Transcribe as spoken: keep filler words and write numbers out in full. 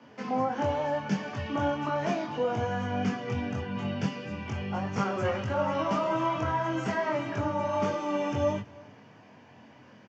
mùa hè mang mái quà à,